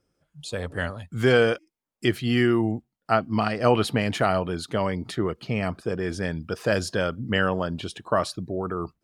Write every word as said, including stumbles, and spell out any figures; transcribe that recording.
say, apparently. The if you, uh, my eldest man-child is going to a camp that is in Bethesda, Maryland, just across the border